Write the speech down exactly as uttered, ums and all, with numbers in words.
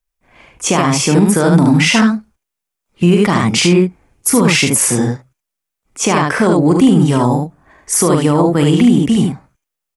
贾雄则农商，予感之，作是词。贾客无定由，所由为利病。